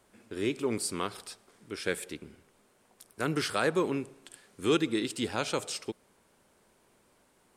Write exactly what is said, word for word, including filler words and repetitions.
Regelungsmacht beschäftigen. Dann beschreibe und würdige ich die Herrschaftsstruktur